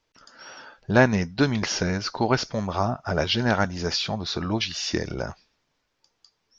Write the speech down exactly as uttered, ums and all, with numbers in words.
L'année deux mille seize correspondra à la généralisation de ce logiciel.